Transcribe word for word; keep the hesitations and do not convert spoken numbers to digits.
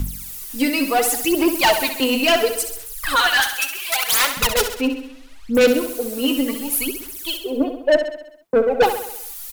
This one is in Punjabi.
ਯੂਨੀਵਰਸਿਟੀ ਦੇ ਕੈਫੇਟੇਰੀਆ ਵਿੱਚ ਖਾਣਾ ਇੱਕ ਹੈਰਾਨ ਬਦਲ ਸੀ। ਮੈਨੂੰ ਉਮੀਦ ਨਹੀਂ ਸੀ ਕਿ ਇਹ ਹੋਵੇਗਾ।